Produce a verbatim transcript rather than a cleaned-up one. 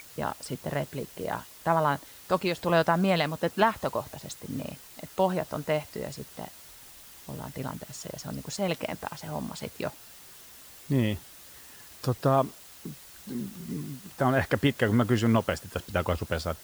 ja sitten repliikki. Ja tavallaan, toki jos tulee jotain mieleen, mutta et lähtökohtaisesti niin, että pohjat on tehty ja sitten ollaan tilanteessa ja se on niinku selkeämpää se homma sitten jo. Niin. Tota, tämä on ehkä pitkä, kun mä kysyn nopeasti, tässä pitää kohta rupea